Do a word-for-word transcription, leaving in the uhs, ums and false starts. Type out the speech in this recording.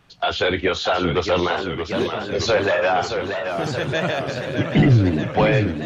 a Sergio Santos Hernández. Eso es la edad. Eso es la edad. Pueden